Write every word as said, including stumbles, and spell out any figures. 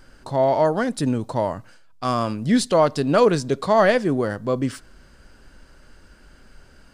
car or rent a new car. Um, you start to notice the car everywhere, but before